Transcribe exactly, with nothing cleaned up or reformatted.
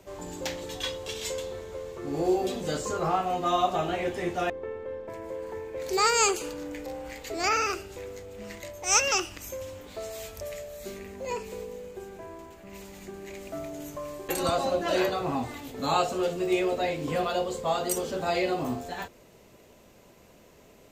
ओम दशरथानंदा तनयते हिताय दासवताय नमः दासमग्निदेवताय ह्यमलपुष्पादिवशधाय नमः।